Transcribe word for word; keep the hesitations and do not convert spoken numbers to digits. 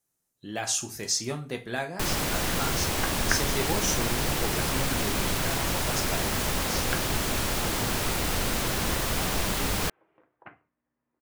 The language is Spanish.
La sucesión de plagas, además, se cebó sobre una población limitada por las carencias.